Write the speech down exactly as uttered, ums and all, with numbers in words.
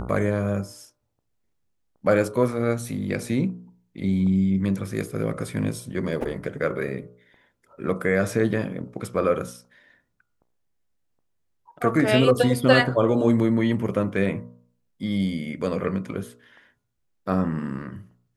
varias, varias cosas y así. Y mientras ella está de vacaciones, yo me voy a encargar de lo que hace ella, en pocas palabras. Creo que Ok, diciéndolo así suena entonces, como algo muy, muy, muy importante y bueno, realmente lo es. Am,